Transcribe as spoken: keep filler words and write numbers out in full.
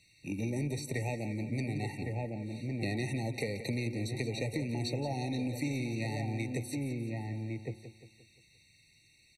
الاندستري هذا من مننا احنا هذا من يعني احنا اوكي كوميديانز كذا شايفين ما شاء الله يعني انه في يعني تفسير يعني